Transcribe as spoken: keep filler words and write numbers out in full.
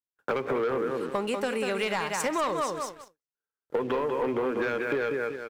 Arratsaldeon. Ongietorri geurera, zemoz? Ondo, ondo, ja, ja.